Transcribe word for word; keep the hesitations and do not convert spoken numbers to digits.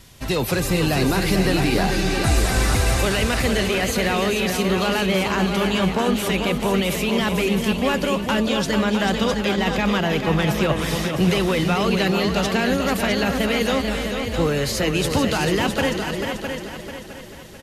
Te ofrece la imagen del día. Pues la imagen del día será hoy, sin duda, la de Antonio Ponce, que pone fin a veinticuatro años de mandato en la Cámara de Comercio de Huelva. Hoy Daniel Toscano y Rafael Acevedo pues se disputan la pre